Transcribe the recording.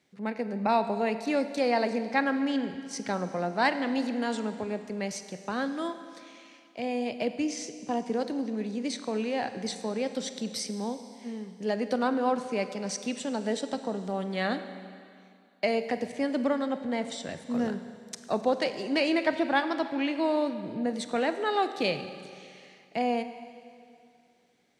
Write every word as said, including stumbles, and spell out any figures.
Μάρκετ δεν πάω από εδώ εκεί, οκ, okay, αλλά γενικά να μην σηκάνω πολλά βάρη, να μην γυμνάζομαι πολύ από τη μέση και πάνω. Ε, επίσης, παρατηρώ ότι μου δημιουργεί δυσκολία, δυσφορία το σκύψιμο. Mm. Δηλαδή, το να είμαι όρθια και να σκύψω, να δέσω τα κορδόνια, ε, κατευθείαν δεν μπορώ να αναπνεύσω εύκολα. Ναι. Οπότε, είναι, είναι κάποια πράγματα που λίγο με δυσκολεύουν, αλλά οκ. Okay. Ε,